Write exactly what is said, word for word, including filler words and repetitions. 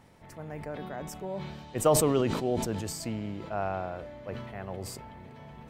when they go to grad school. It's also really cool to just see uh, like panels